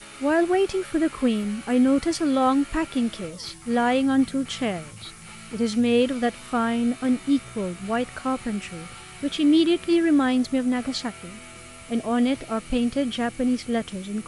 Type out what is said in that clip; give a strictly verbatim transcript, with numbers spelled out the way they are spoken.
While waiting for the Queen, I notice a long packing case lying on two chairs. It is made of that fine, unequalled white carpentry which immediately reminds me of Nagasaki, and on it are painted Japanese letters in